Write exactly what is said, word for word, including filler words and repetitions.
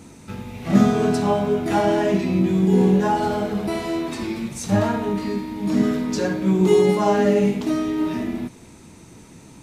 เมื่อท้องกายยังดูน้ำที่แท้มันคือจากดวงไฟ